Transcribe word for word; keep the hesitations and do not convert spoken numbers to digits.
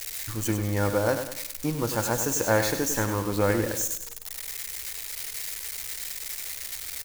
حضور می‌یابد، این متخصص ارشد سرمایه‌گذاری است.